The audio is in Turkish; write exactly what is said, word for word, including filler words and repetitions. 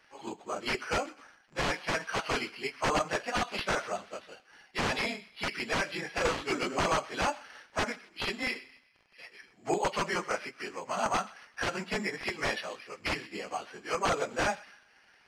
kulluklar yıkır derken Katoliklik falan derken altmışlar Fransa'sı. Yani hippiler, cinsel özgürlük falan filan. Tabii şimdi bu otobiyografik bir roman ama kadın kendini silmeye çalışıyor. Biz diye bahsediyor. Bazen de